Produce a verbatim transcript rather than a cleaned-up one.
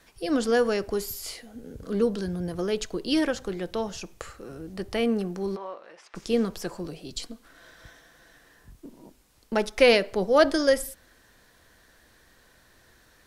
І, можливо, якусь улюблену невеличку іграшку для того, щоб дитині було спокійно психологічно. Батьки погодились.